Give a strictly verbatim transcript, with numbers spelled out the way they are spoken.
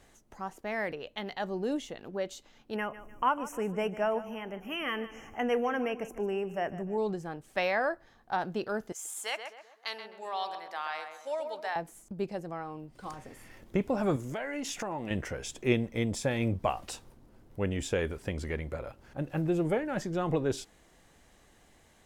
prosperity and evolution, which, you know, obviously they go hand in hand, and they want to make us believe that the world is unfair, uh, the earth is sick, and we're all going to die horrible deaths because of our own causes. People have a very strong interest in, in saying but when you say that things are getting better. And, and there's a very nice example of this